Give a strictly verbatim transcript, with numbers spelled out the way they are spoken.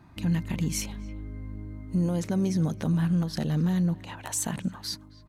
que una caricia. No es lo mismo tomarnos de la mano que abrazarnos.